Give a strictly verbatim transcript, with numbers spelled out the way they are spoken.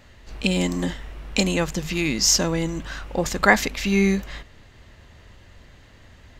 in any of the views. So in orthographic view,